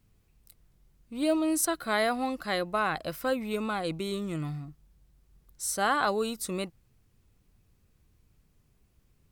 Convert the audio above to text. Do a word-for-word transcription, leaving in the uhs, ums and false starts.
Wiem nsakrae ho nkaebɔ a ɛfa wiem a ɛbɛyɛ nwunu ho. Saa awɔ yi tumi